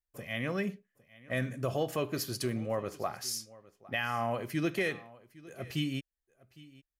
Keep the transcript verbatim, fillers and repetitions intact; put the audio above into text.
annually, and the whole focus was doing more with less. Now, if you look at a P E,